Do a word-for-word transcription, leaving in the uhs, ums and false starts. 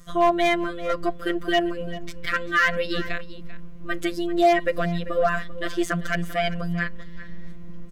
พ่อแม่มึงแล้วก็เพื่อนๆมึงทางงานไว้อีกอะมันจะยิ่งแย่ไปกว่านี้ปะวะแล้วที่สำคัญแฟนมึงอะ